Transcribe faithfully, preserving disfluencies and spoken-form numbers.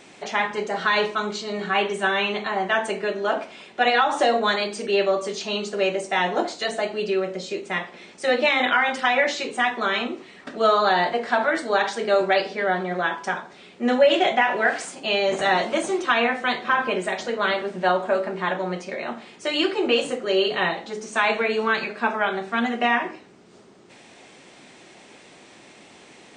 Attracted to high function, high design, uh, that's a good look, but I also wanted to be able to change the way this bag looks, just like we do with the chute sack. So again, our entire chute sack line will, uh, the covers will actually go right here on your laptop. And the way that that works is uh, this entire front pocket is actually lined with Velcro compatible material. So you can basically uh, just decide where you want your cover on the front of the bag.